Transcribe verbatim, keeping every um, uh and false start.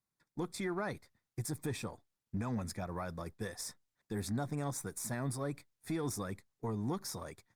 Look to your right. It's official. No one's got a ride like this. There's nothing else that sounds like, feels like, or looks like